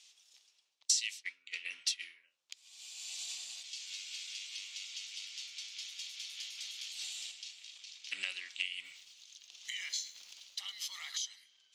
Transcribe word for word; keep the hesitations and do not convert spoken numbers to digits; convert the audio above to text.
see if we can get into another game. Yes, time for action.